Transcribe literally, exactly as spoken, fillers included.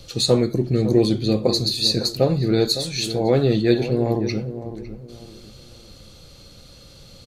что самой крупной угрозой безопасности всех стран является существование ядерного оружия.